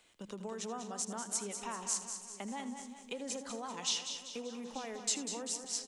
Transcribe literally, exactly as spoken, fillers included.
But the bourgeois must not see it pass, and then it is a calash. It would require two horses.